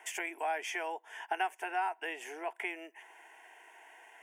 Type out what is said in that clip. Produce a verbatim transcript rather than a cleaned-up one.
Streetwise show, and after that there's rocking